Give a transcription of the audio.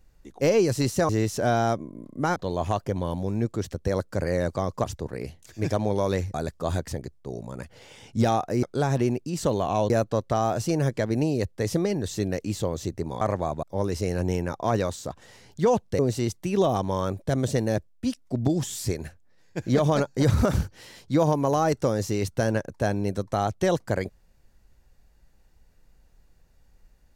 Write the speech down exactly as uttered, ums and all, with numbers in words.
Niin kuin... Ei, ja siis se on siis, ää, mä tullaan hakemaan mun nykyistä telkkaria, joka on kasturi, mikä mulla oli alle kahdeksankymmentä-tuumainen. Ja, ja lähdin isolla autolla, ja tota, siinähän kävi niin, ettei se mennyt sinne isoon Citymaan. Arvaava oli siinä niin ajossa. Joten siis tilaamaan tämmöisen pikkubussin, johon, johon, johon mä laitoin siis tämän, tämän niin tota, telkkarin.